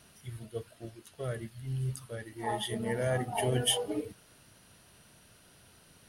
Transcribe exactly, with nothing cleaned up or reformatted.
ivuga ku butwari bw'imyitwarire ya jenerali george